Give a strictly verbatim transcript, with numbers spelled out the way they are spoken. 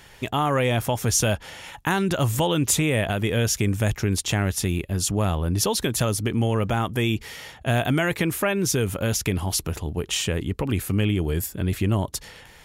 R A F officer and a volunteer at the Erskine Veterans Charity as well. And he's also going to tell us a bit more about the uh, American Friends of Erskine Hospital, which uh, you're probably familiar with, and if you're not,